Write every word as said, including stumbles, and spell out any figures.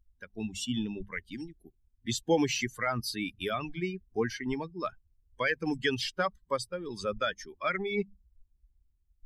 такому сильному противнику без помощи Франции и Англии Польша не могла. Поэтому Генштаб поставил задачу армии